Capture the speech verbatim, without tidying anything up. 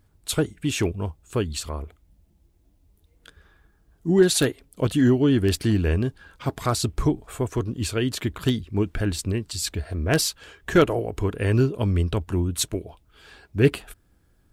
Tre visioner for Israel. U S A og de øvrige vestlige lande har presset på for at få den israelske krig mod palæstinensiske Hamas kørt over på et andet og mindre blodigt spor. Væk